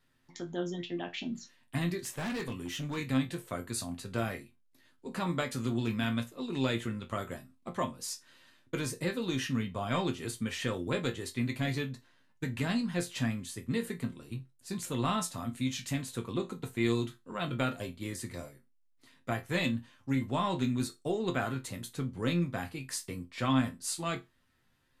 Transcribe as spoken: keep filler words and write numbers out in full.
of those introductions. And it's that evolution we're going to focus on today. We'll come back to the woolly mammoth a little later in the program, I promise. But as evolutionary biologist Michelle Webber just indicated, the game has changed significantly since the last time Future Tense took a look at the field around about eight years ago. Back then, rewilding was all about attempts to bring back extinct giants, like